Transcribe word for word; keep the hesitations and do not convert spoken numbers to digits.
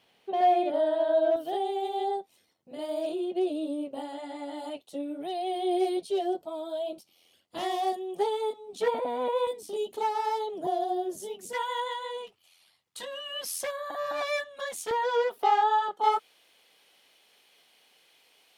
made of it. Maybe back to Ridgel Point, and then gently climb the zigzag to sign myself up on